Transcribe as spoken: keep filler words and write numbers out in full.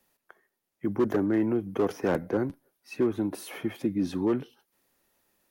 Yewwi-d amaynut ddurt iɛeddan s yiwet n tesfift i yezwel.